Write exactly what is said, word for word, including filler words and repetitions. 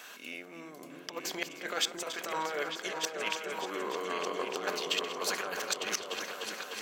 I pod śmierć jakoś zapytam, ile mówił o zegranych teraz,